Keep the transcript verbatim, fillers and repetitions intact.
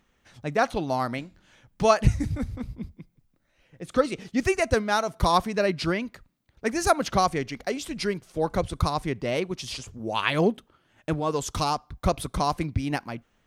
Like, that's alarming. But it's crazy. You think that the amount of coffee that I drink, like this is how much coffee I drink. I used to drink four cups of coffee a day, which is just wild. And one of those cop, cups of coffee being at my